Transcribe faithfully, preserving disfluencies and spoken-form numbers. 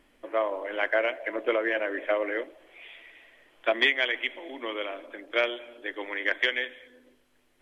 notado en la cara, que no te lo habían avisado, Leo. También al equipo uno de la Central de Comunicaciones,